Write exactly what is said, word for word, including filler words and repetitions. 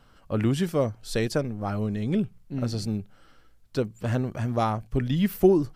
Og Lucifer, Satan, var jo en engel. Mm. Altså sådan, der, han, han var på lige fod